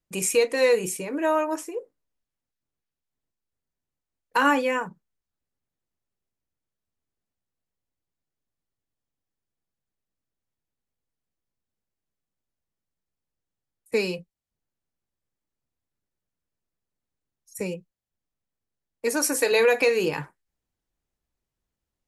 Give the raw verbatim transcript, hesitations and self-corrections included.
¿diecisiete de diciembre o algo así? Ah, ya. Sí, sí. ¿Eso se celebra qué día?